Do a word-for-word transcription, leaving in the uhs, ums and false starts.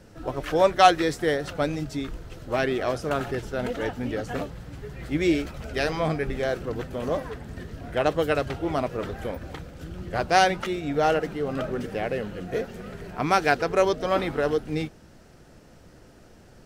ఒక phone call చేస్తే స్పందించి వారి అవసరాలు తీర్చడానికి ప్రయత్నం చేస్తాం. ఇవి జగన్మోహన్ రెడ్డి గారి ప్రభుత్వంలో గడప గడపకు మన ప్రభుత్వం. గతానికి ఇవాళకి ఉన్నటువంటి తేడా ఏమిటంటే, అమ్మ గత ప్రభుత్వంలో నీ ప్రభుత్వం నీ